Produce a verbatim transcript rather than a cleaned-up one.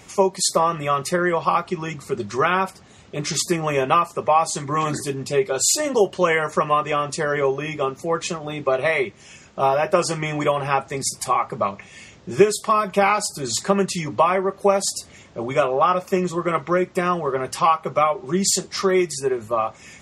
focused on the Ontario Hockey League for the draft. Interestingly enough, the Boston Bruins didn't take a single player from the Ontario League, unfortunately, but hey, uh, that doesn't mean we don't have things to talk about. This podcast is coming to you by request. We got a lot of things we're going to break down. We're going to talk about recent trades that have uh,